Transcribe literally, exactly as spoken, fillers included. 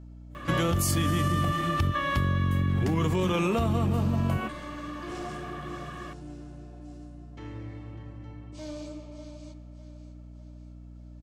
Gății urvorla